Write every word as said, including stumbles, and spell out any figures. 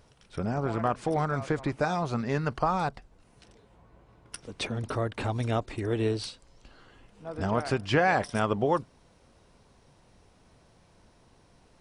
So now there's about four hundred fifty thousand in the pot. The turn card coming up. Here it is. Another now jack. It's a jack. Now the board